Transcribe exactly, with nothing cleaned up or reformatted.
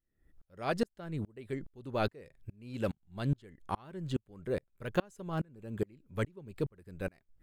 ராஜஸ்தானி உடைகள் பொதுவாக நீலம், மஞ்சள், ஆரஞ்சு போன்ற பிரகாசமான நிறங்களில் வடிவமைக்கப்படுகின்றன.